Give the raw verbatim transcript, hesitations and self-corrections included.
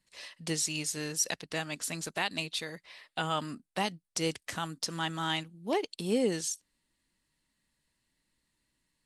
diseases, epidemics, things of that nature, um, that did come to my mind. What is